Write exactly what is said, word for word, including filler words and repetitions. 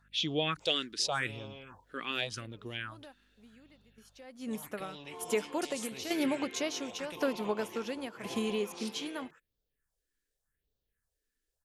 She walked on beside him, her eyes on the ground. две тысячи одиннадцатого. С тех пор тагильчане могут чаще участвовать в богослужениях архиерейским чинам.